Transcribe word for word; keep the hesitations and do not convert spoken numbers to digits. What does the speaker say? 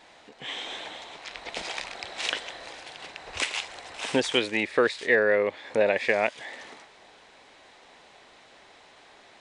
This was the first arrow that I shot.